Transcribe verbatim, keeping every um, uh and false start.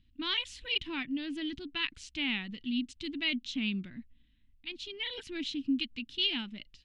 My sweetheart knows a little back stair that leads to the bedchamber, and she knows where she can get the key of it.